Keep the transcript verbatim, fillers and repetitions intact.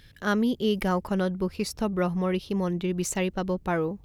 আমি এই গাঁওখনত বশিষ্ঠ ব্ৰহ্মঋষি মন্দিৰ বিচাৰি পাব পাৰোঁ